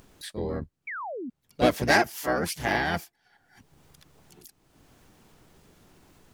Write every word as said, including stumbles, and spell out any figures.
score. But for that first half,